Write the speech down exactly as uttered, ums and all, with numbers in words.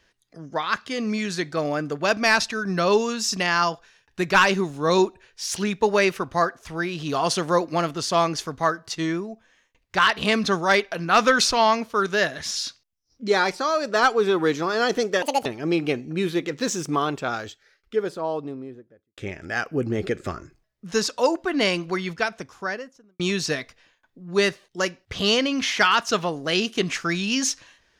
rockin' music going. The webmaster knows now the guy who wrote Sleepaway for part three. He also wrote one of the songs for part two. Got him to write another song for this. Yeah, I saw that was original, and I think that's the thing. I mean, again, music, if this is montage, give us all new music that you can. That would make it fun. This opening where you've got the credits and the music with, like, panning shots of a lake and trees,